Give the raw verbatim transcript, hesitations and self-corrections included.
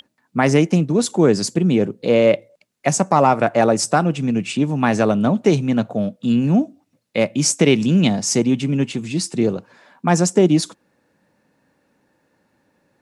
Mas aí tem duas coisas. Primeiro, é, essa palavra ela está no diminutivo, mas ela não termina com inho. É, estrelinha seria o diminutivo de estrela. Mas asterisco